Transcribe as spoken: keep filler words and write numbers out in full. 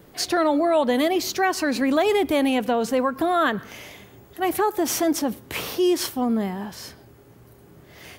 external world, and any stressors related to any of those, they were gone. And I felt this sense of peacefulness.